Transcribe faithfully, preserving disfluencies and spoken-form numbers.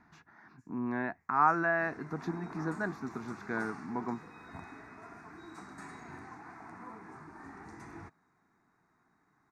ale to czynniki zewnętrzne troszeczkę mogą...